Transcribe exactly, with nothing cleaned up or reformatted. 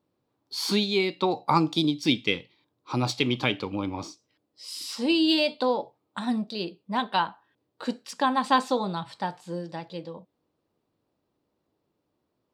水泳と暗記について話してみたいと思います。水泳と暗記、なんかくっつかなさそうなふたつだけど。